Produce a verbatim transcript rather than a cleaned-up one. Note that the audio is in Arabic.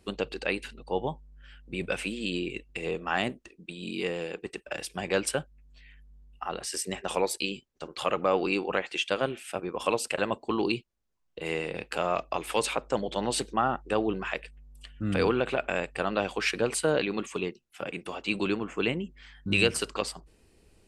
وانت بتتقيد في النقابة بيبقى فيه آه، ميعاد بي آه، بتبقى اسمها جلسة، على اساس ان احنا خلاص ايه انت متخرج بقى وايه ورايح تشتغل، فبيبقى خلاص كلامك كله ايه آه، كألفاظ حتى متناسق مع جو المحاكم. امم. فيقول لك لا، آه، الكلام ده هيخش جلسة اليوم الفلاني، فانتوا هتيجوا اليوم الفلاني، دي امم. جلسة قسم.